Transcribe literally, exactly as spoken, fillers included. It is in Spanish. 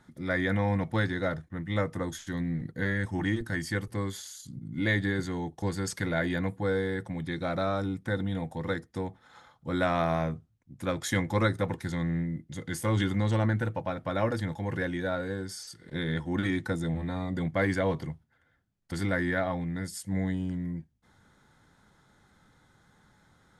la I A no, no puede llegar. Por ejemplo, la traducción eh, jurídica, hay ciertas leyes o cosas que la I A no puede como llegar al término correcto o la traducción correcta porque son, so- es traducir no solamente la pa- palabras, sino como realidades eh, jurídicas de una, de un país a otro. Entonces la I A aún es muy,